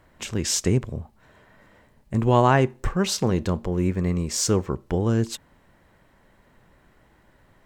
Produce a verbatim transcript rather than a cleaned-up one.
actually stable. And while I personally don't believe in any silver bullets,